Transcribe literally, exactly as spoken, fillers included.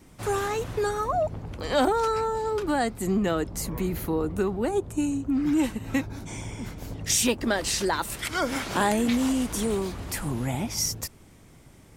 Right now? Oh, but not before the wedding. Schick mal Schlaf. I need you to rest.